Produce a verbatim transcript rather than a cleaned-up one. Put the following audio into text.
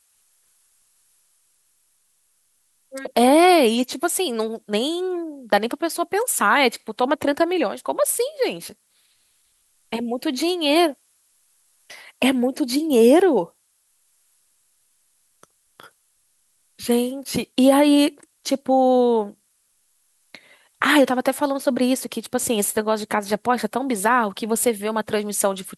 É, e tipo assim, não nem dá nem pra pessoa pensar. É tipo, toma trinta milhões. Como assim, gente? É muito dinheiro. É muito dinheiro. Gente, e aí, tipo. Ah, eu tava até falando sobre isso, que, tipo assim, esse negócio de casa de aposta é tão bizarro que você vê uma transmissão de